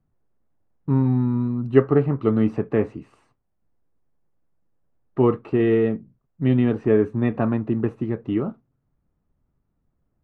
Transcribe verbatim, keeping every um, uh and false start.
Mm, yo, por ejemplo, no hice tesis porque mi universidad es netamente investigativa.